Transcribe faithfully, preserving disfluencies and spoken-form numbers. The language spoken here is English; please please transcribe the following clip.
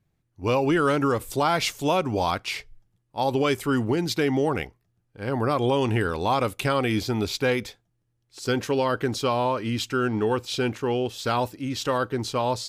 Well, we are under a flash flood watch all the way through Wednesday morning. And we're not alone here. A lot of counties in the state, central Arkansas, eastern, north central, southeast Arkansas,